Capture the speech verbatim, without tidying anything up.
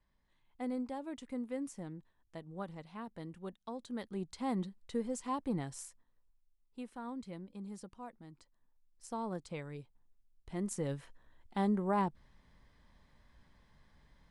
and endeavored to convince him that what had happened would ultimately tend to his happiness. He found him in his apartment, solitary, pensive, and rapt.